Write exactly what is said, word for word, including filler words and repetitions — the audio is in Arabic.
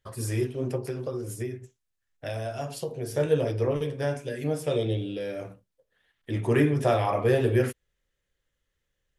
ضغط زيت وانت بتضغط الزيت. آه، ابسط مثال للهيدروليك ده هتلاقيه مثلا ال- الكوريك بتاع العربيه اللي بيرفع